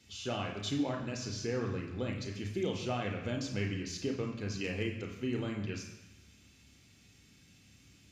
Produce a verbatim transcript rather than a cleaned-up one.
Shy. The two aren't necessarily linked. If you feel shy at events, maybe you skip them because you hate the feeling. Just